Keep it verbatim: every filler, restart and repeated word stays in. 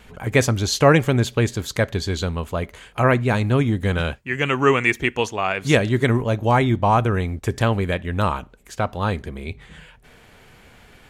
I guess I'm just starting from this place of skepticism of like, all right, yeah, I know you're going to... You're going to ruin these people's lives. Yeah, you're going to, like, why are you bothering to tell me that you're not? Stop lying to me.